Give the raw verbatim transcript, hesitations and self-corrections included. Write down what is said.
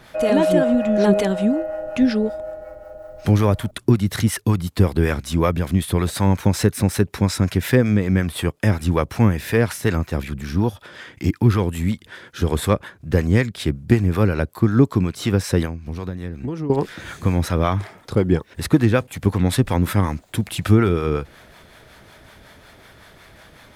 L'interview du, L'interview du jour. Bonjour à toutes auditrices, auditeurs de R D I W A, bienvenue sur le cent un point sept, cent sept point cinq F M et même sur R D I W A point F R, c'est l'interview du jour. Et aujourd'hui, je reçois Daniel qui est bénévole à la locomotive à Saillant. Bonjour Daniel. Bonjour. Comment ça va ? Très bien. Est-ce que déjà tu peux commencer par nous faire un tout petit peu le...